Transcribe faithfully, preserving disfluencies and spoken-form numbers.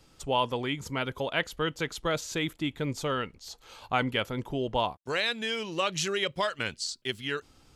while the league's medical experts express safety concerns. I'm Gethin Coolbach. Brand new luxury apartments. If you're